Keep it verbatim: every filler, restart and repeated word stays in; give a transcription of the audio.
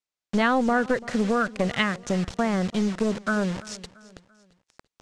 Now Margaret could work and act and plan in good earnest.